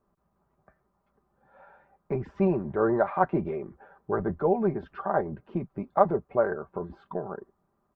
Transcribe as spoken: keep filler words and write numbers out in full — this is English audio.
A scene during a hockey game where the goalie is trying to keep the other player from scoring.